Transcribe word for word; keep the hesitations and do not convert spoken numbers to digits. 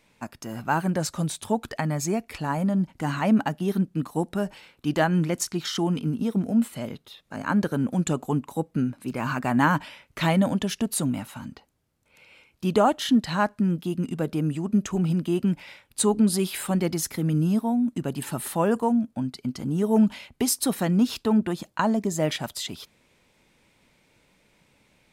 Akte waren das Konstrukt einer sehr kleinen, geheim agierenden Gruppe, die dann letztlich schon in ihrem Umfeld, bei anderen Untergrundgruppen wie der Haganah, keine Unterstützung mehr fand. Die deutschen Taten gegenüber dem Judentum hingegen zogen sich von der Diskriminierung über die Verfolgung und Internierung bis zur Vernichtung durch alle Gesellschaftsschichten.